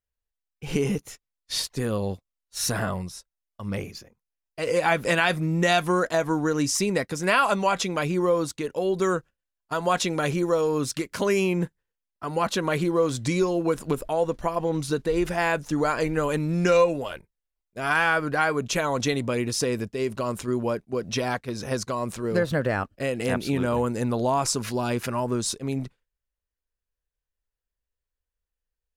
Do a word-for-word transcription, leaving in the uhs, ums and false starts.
it still sounds amazing. I've, and I've never, ever really seen that, because now I'm watching my heroes get older. I'm watching my heroes get clean. I'm watching my heroes deal with, with all the problems that they've had throughout, you know, and no one, I would I would challenge anybody to say that they've gone through what, what Jack has, has gone through. There's no doubt. And, and you know, and, and the loss of life and all those, I mean,